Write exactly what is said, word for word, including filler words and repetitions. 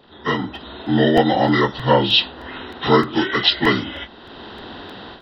and no one on earth has tried to explain.